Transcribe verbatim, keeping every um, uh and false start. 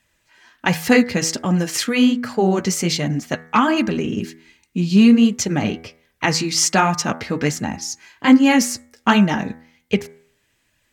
I focused on the three core decisions that I believe you need to make as you start up your business. And yes, I know, it